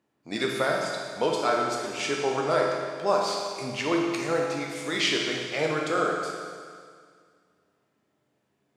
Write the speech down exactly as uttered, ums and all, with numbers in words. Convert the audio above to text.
Need it fast? Most items can ship overnight. Plus, enjoy guaranteed free shipping and returns.